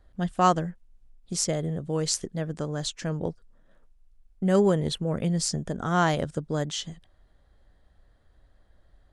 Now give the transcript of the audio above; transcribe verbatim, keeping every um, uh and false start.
"My father," he said in a voice that nevertheless trembled, "no one is more innocent than I of the bloodshed."